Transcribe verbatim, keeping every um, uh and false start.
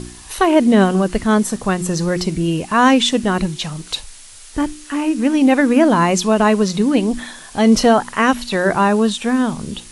If I had known what the consequences were to be, I should not have jumped. But I really never realized what I was doing until after I was drowned.